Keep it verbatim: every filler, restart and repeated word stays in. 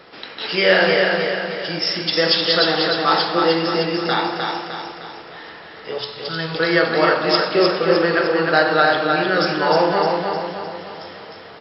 que, é, que se tivesse um saneamento básico poderia ser evitado. Eu lembrei agora disso aqui, eu lembrei da comunidade lá de Minas Nova,